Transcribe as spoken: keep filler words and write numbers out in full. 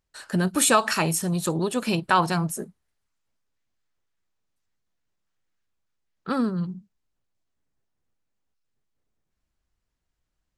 可能不需要开车，你走路就可以到这样子。嗯